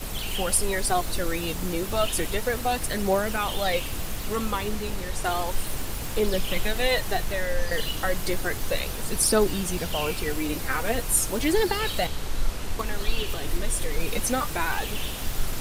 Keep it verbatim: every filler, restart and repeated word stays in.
forcing yourself to read new books or different books, and more about like reminding yourself in the thick of it that there are different things. It's so easy to fall into your reading habits, which isn't a bad thing. When I read like mystery, it's not bad.